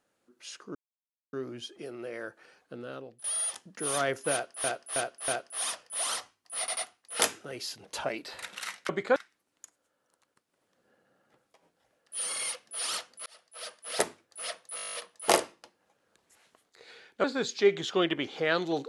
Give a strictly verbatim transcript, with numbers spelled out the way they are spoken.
screws in there, and that'll drive that that that that nice and tight. Because Because this jig is going to be handled